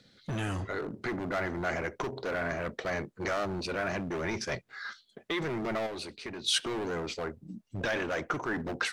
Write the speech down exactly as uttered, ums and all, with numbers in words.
No. Uh, people don't even know how to cook. They don't know how to plant gardens. They don't know how to do anything. Even when I was a kid at school, there was like day-to-day cookery books